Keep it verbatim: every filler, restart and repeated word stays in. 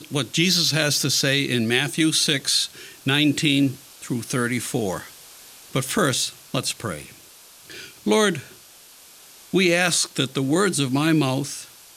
what Jesus has to say in Matthew six, nineteen through thirty-four. But first, let's pray. Lord, we ask that the words of my mouth